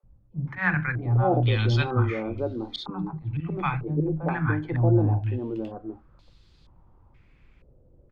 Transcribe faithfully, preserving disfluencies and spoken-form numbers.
Interpreti analoghi a Z Machine sono stati sviluppati anche per le macchine moderne.